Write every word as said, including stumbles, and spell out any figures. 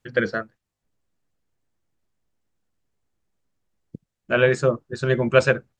Interesante. Dale, eso, eso le un placer.